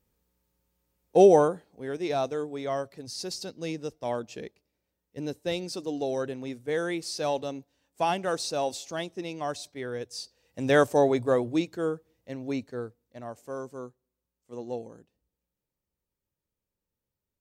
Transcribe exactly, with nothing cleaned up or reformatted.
Or, we are the other, we are consistently lethargic in the things of the Lord, and we very seldom find ourselves strengthening our spirits, and therefore we grow weaker and weaker in our fervor for the Lord.